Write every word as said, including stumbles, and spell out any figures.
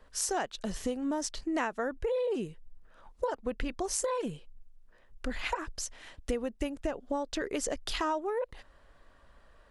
Such a thing must never be. What would people say? Perhaps they would think that Walter is a coward?